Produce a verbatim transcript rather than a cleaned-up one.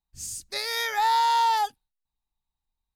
Spirit